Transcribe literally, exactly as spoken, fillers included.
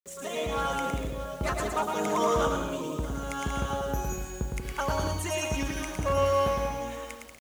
Stay on me, got to pop and hold on me. I wanna take you home.